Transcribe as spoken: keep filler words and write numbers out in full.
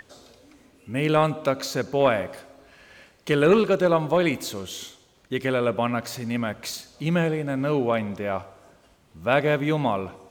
Meile antakse poeg, kelle õlgadel on valitsus ja kellele pannakse nimeks imeline nõuandja, vägev Jumal